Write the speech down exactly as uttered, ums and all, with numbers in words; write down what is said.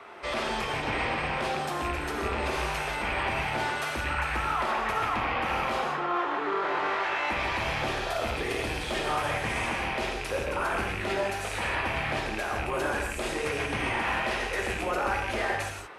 Now what I see is what I get.